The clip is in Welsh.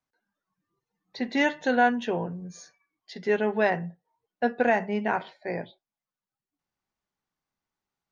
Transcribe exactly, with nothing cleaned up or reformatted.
Tudur Dylan Jones, Tudur Owen, Y Brenin Arthur.